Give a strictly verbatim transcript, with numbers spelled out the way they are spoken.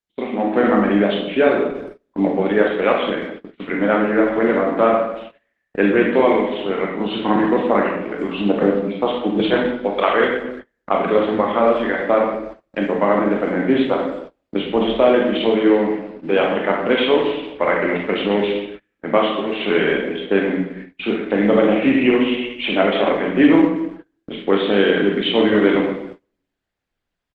no fue una medida social, como podría esperarse. Su primera medida fue levantar el veto a los eh, recursos económicos para que los independentistas pudiesen otra vez abrir las embajadas y gastar en propaganda independentista. Después está el episodio de aplicar presos para que los presos vascos eh, estén teniendo beneficios sin haberse arrepentido. Después eh, el episodio de, lo,